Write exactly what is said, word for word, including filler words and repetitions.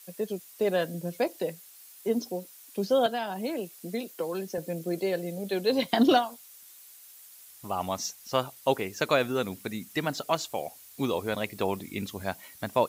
Det, du, det er da den perfekte intro. Du sidder der helt vildt dårligt til at finde på idéer lige nu. Det er jo det, det handler om. Vamos. Så, okay, så går jeg videre nu. Fordi det man så også får, ud over at høre en rigtig dårlig intro her, man får